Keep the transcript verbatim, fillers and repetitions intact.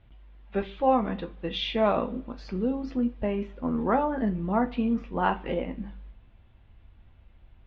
The format of the show was loosely based on Rowan and Martin's Laugh-In.